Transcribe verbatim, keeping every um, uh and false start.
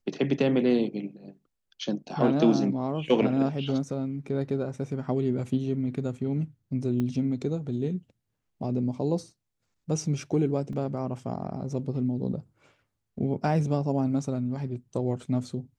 بتحب تعمل ايه في ال... عشان تحاول يعني انا توزن ما اعرفش، الشغل يعني انا بالحياة احب الشخصية؟ مثلا كده كده اساسي بحاول يبقى في جيم كده في يومي، انزل الجيم كده بالليل بعد ما اخلص. بس مش كل الوقت بقى بعرف اظبط الموضوع ده. وعايز بقى طبعا مثلا الواحد يتطور في نفسه.